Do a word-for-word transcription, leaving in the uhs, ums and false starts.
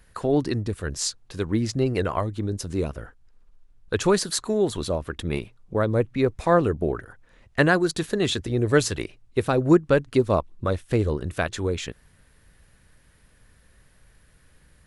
cold indifference to the reasoning and arguments of the other. A choice of schools was offered to me, where I might be a parlor boarder, and I was to finish at the university if I would but give up my fatal infatuation.